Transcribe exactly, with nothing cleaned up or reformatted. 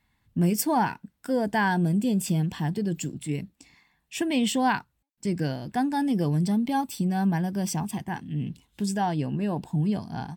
没错啊，各大门店前排队的主角。顺便说啊，这个刚刚那个文章标题呢埋了个小彩蛋，嗯，不知道有没有朋友啊